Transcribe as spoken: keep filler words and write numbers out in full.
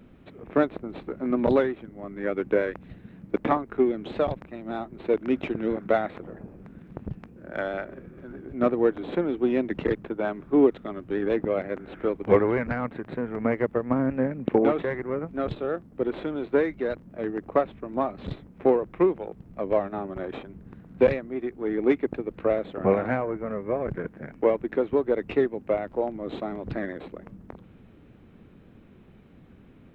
For instance, in the Malaysian one the other day, the Tunku himself came out and said, meet your new ambassador. Uh, in other words, as soon as we indicate to them who it's going to be, they go ahead and spill the beans. Well, do we announce it as soon as we make up our mind then, before no, we check it with them? No, sir. But as soon as they get a request from us for approval of our nomination, they immediately leak it to the press. Or well, and how are we going to avoid that then? Well, because we'll get a cable back almost simultaneously.